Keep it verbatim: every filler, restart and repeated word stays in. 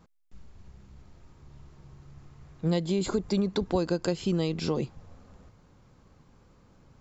надеюсь хоть ты не тупой как афина и джой